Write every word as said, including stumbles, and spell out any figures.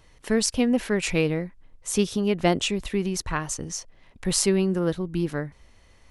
First came the fur trader, seeking adventure through these passes, pursuing the little beaver.